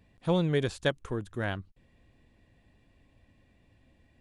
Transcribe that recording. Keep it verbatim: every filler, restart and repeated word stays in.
Helen made a step towards Graham.